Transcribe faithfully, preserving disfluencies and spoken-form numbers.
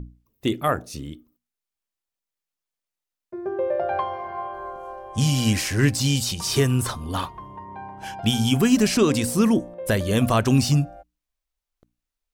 第二集。一时激起千层浪，李威的设计思路在研发中心